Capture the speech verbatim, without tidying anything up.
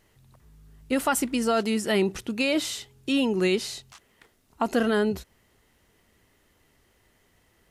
Eu faço episódios em português e inglês, alternando.